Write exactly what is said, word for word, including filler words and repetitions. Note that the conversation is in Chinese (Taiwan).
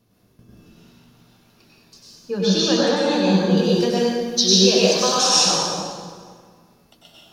有新闻专业能力跟职业操守。